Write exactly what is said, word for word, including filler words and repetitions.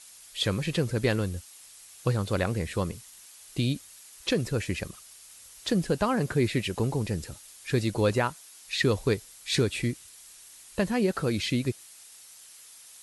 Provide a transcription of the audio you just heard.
什么是政策辩论呢？我想做两点说明。第一，政策是什么？政策当然可以是指公共政策，涉及国家、社会、社区，但它也可以是一个